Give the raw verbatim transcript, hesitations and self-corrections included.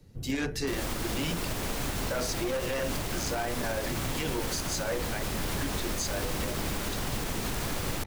Dirte Blick, das während seiner Regierungszeit eine Blütezeit erlebt.